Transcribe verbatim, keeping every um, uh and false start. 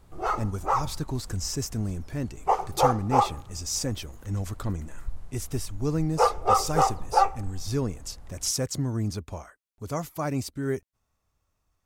And with obstacles consistently impending, determination is essential in overcoming them. It's this willingness, decisiveness, and resilience that sets Marines apart. With our fighting spirit,